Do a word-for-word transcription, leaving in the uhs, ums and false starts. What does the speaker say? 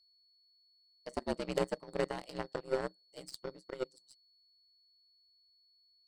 Esta creatividad se concreta en la actualidad en sus propios proyectos musicales.